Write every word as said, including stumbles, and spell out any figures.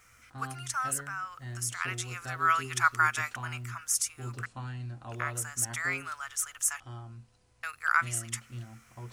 What can you tell us about the strategy of the Rural Utah Project when it comes to access during the legislative session? Um, you're obviously and, you know, I'll